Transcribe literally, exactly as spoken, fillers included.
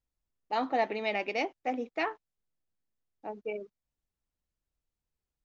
Vamos con la primera, ¿querés? ¿Estás lista? Ok.